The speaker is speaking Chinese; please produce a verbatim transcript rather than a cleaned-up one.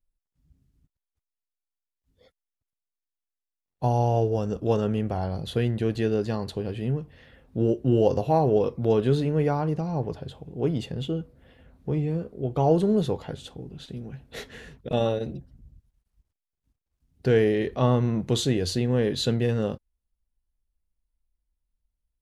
哦，我能我能明白了，所以你就接着这样抽下去。因为我我的话，我我就是因为压力大我才抽的。我以前是，我以前我高中的时候开始抽的，是因为，嗯，对，嗯，不是，也是因为身边的